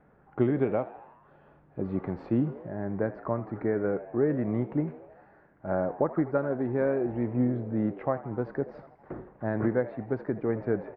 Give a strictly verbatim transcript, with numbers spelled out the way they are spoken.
glued it up, as you can see, and that's gone together really neatly. Uh, what we've done over here is we've used the Triton biscuits, and we've actually biscuit jointed